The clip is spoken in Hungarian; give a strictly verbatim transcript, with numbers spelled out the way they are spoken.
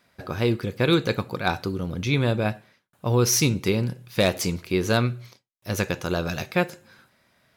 a helyükre kerültek, akkor átugrom a Gmailbe, ahol szintén felcímkézem ezeket a leveleket,